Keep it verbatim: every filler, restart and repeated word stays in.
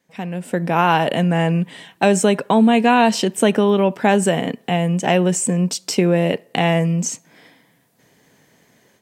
kind of forgot. And then I was like, oh my gosh, it's like a little present. And I listened to it and